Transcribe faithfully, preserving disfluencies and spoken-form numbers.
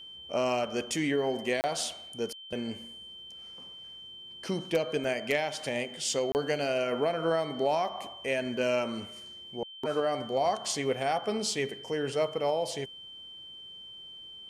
Uh, the two-year-old gas that's been cooped up in that gas tank. So we're gonna run it around the block, and um, we'll run it around the block, see what happens, see if it clears up at all, see if